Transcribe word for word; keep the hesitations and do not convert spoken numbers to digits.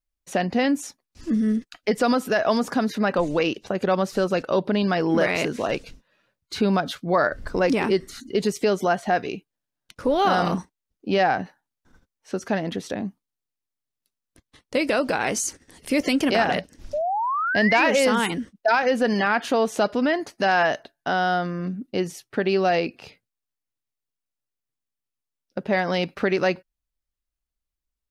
sentence, mm-hmm. it's almost that almost comes from like a weight. Like it almost feels like opening my lips right. is like too much work. Like yeah. it it just feels less heavy. Cool. Um, yeah. So it's kind of interesting. There you go, guys. If you're thinking about yeah. it. And that is sign. that is a natural supplement that um is pretty like apparently pretty like